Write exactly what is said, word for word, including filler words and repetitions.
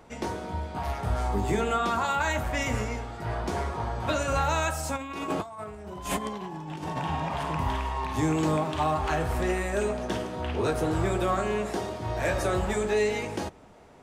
Well, you know how I feel, blossom on the tree. You know how I feel, well, it's a new dawn, it's a new day.